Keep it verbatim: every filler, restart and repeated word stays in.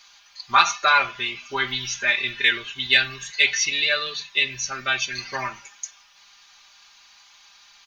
Más tarde fue vista entre los villanos exiliados en Salvation Run.